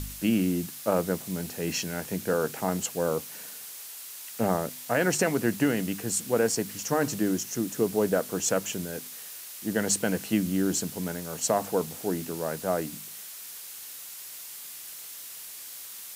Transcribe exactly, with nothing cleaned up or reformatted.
speed of implementation. And I think there are times where uh, I understand what they're doing, because what S A P is trying to do is to, to avoid that perception that you're going to spend a few years implementing our software before you derive value.